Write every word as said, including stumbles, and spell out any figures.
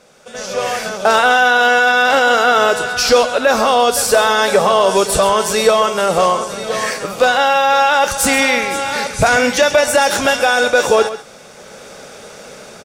شعله ها، سنگ ها و تازیانه ها وقتی پنجه به زخم قلب خود